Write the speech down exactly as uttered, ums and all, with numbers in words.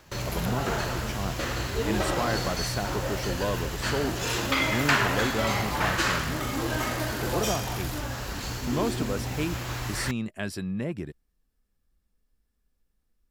of a mother and a child, and inspired by the sacrificial love of a soldier willing to lay down his life for another. But what about hate? For most of us, hate is seen as a negative.